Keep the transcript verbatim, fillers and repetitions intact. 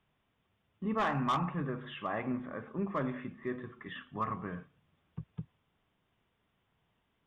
Lieber ein Mantel des Schweigens als unqualifiziertes Geschwurbel.